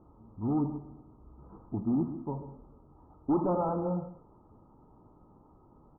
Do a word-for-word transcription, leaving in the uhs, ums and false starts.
blud, ubijstvo, udaranje,